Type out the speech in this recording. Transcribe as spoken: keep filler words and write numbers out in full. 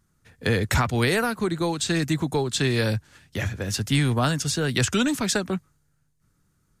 Øh, capoeira kunne de gå til. De kunne gå til... Øh, ja, altså, de er jo meget interesserede. Ja, skydning for eksempel.